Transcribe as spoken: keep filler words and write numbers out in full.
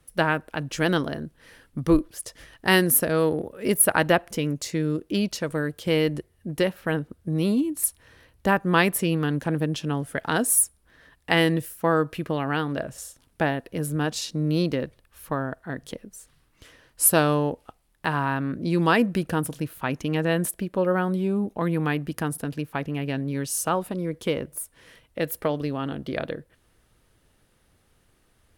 that adrenaline boost. And so it's adapting to each of our kids' different needs that might seem unconventional for us and for people around us, but is much needed for our kids. So um, you might be constantly fighting against people around you, or you might be constantly fighting against yourself and your kids. It's probably one or the other.